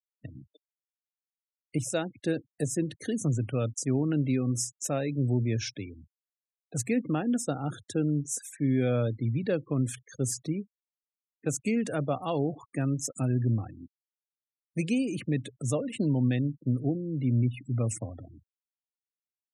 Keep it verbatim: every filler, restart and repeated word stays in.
Ich sagte, es sind Krisensituationen, die uns zeigen, wo wir stehen. Das gilt meines Erachtens für die Wiederkunft Christi, das gilt aber auch ganz allgemein. Wie gehe ich mit solchen Momenten um, die mich überfordern?